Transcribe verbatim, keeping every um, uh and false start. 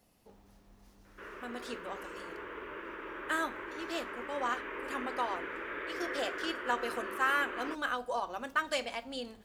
มันมาถีบหนูออกจากเพจอ้าวนี่เพจกูปะวะกูทำมาก่อนนี่คือเพจที่เราเป็นคนสร้างแล้วมึงมาเอากูออกแล้วมันตั้งตัวเองเป็นแอดมิน